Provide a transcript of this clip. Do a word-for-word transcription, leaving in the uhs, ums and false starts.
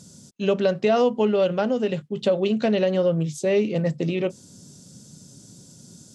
lo planteado por los hermanos del Escucha Winca en el año dos mil seis, en este libro